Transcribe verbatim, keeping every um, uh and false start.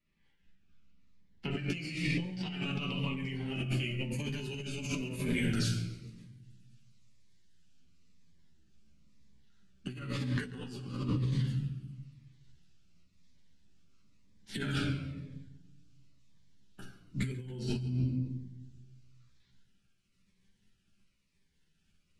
Damit die sich untereinander nochmal in die Haare kriegen, obwohl der sowieso schon operiert ist. Ja, genau so. Ja, genau so.